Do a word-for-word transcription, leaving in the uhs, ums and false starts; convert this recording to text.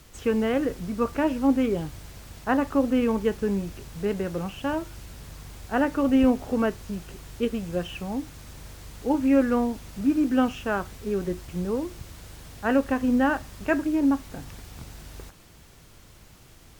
du bocage vendéen, à l'accordéon diatonique Bébert Blanchard, à l'accordéon chromatique Éric Vachon, au violon Lily Blanchard et Odette Pinault, à l'ocarina Gabriel Martin.